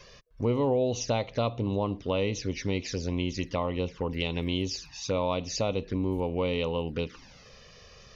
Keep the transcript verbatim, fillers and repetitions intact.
We were all stacked up in one place, which makes us an easy target for the enemies, so I decided to move away a little bit.